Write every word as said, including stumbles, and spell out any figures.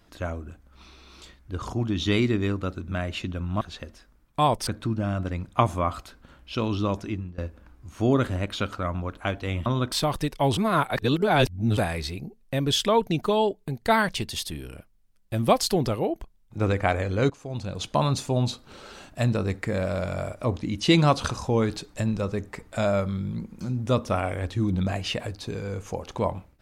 trouwde. De goede zede wil dat het meisje de man zet. De toenadering afwacht, zoals dat in de vorige hexagram wordt uiteengehaald. Zag dit als na de uitwijzing en besloot Nicole een kaartje te sturen. En wat stond daarop? Dat ik haar heel leuk vond, heel spannend vond. En dat ik uh, ook de I Ching had gegooid. En dat, ik, um, dat daar het huwende meisje uit uh, voortkwam.